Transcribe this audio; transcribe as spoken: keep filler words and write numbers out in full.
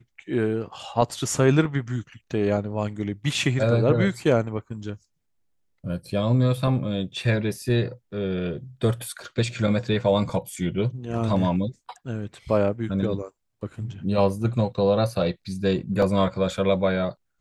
e, hatırı sayılır bir büyüklükte yani Van Gölü. Bir şehir Evet, kadar büyük evet. yani bakınca. Evet, yanılmıyorsam e, çevresi e, dört yüz kırk beş kilometreyi falan kapsıyordu Yani tamamı. evet, bayağı büyük bir Hani alan bakınca. yazlık noktalara sahip. Biz de yazın arkadaşlarla bayağı